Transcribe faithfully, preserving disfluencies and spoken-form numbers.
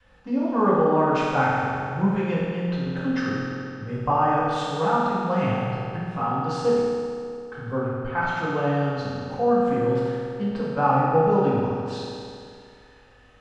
The owner of a large factory moving it into the country may buy up surrounding land and found a city, converting pasture lands and cornfields into valuable building lots.